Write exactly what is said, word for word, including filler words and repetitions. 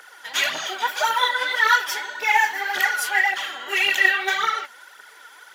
We're falling out together, that's where we belong.